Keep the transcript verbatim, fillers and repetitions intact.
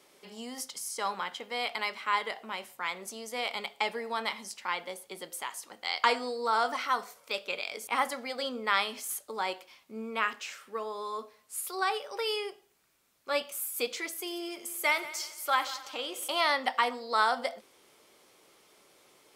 I've used so much of it, and I've had my friends use it, and everyone that has tried this is obsessed with it. I love how thick it is. It has a really nice, like, natural, slightly like citrusy scent slash taste, and I love